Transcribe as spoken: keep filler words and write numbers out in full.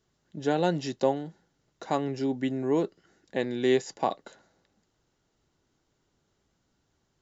Jalan Jitong Kang Choo Bin Road and Leith Park